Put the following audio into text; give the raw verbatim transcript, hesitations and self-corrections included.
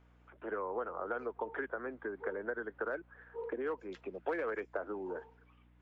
Pero bueno, hablando concretamente del calendario electoral, creo que, que no puede haber estas dudas.